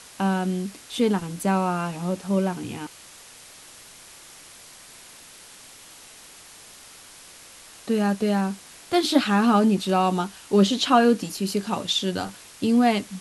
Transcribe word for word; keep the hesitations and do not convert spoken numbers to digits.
嗯，睡懒觉啊，然后偷懒呀。对呀，对呀，但是还好，你知道吗？我是超有底气去考试的，因为